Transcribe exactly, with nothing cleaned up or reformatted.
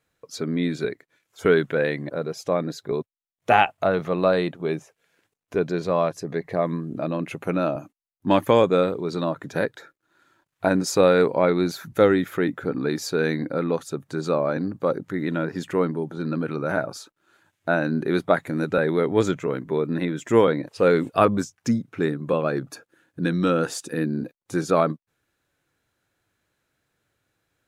lots of music through being at a Steiner school. That overlaid with the desire to become an entrepreneur. My father was an architect, and so I was very frequently seeing a lot of design, but, you know, his drawing board was in the middle of the house. And it was back in the day where it was a drawing board and he was drawing it. So I was deeply imbibed and immersed in design.